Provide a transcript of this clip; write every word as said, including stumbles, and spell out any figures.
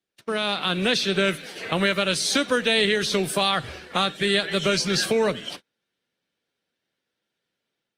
Initiative, and we have had a super day here so far at the, at the Business Forum.